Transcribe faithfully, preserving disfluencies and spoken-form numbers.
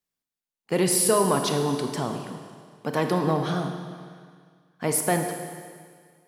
There is so much I want to tell you, but I don't know how. I spent